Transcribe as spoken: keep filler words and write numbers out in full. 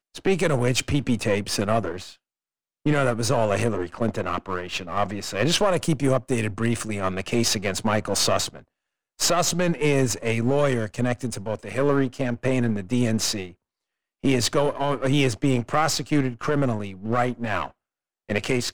Speaking of which, P P tapes and others, you know that was all a Hillary Clinton operation, obviously. I just want to keep you updated briefly on the case against Michael Sussman. Sussman is a lawyer connected to both the Hillary campaign and the D N C. He is go. He is being prosecuted criminally right now in a case